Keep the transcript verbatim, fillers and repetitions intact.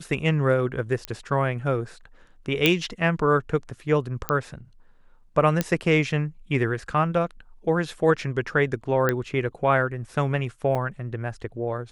the inroad of this destroying host, the aged emperor took the field in person. But on this occasion, either his conduct or his fortune betrayed the glory which he had acquired in so many foreign and domestic wars.